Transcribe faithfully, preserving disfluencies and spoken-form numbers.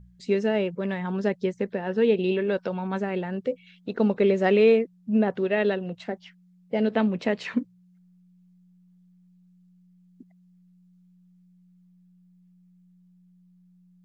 minuciosa de, bueno, dejamos aquí este pedazo y el hilo lo toma más adelante y como que le sale natural al muchacho, ya no tan muchacho.